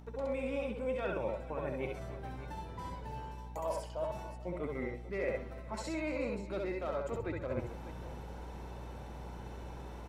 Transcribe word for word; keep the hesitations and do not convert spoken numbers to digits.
この右に行く道あると思う。この辺に。あ、あ、オッケーオッケー。で、走りが出たらちょっと行ったら右。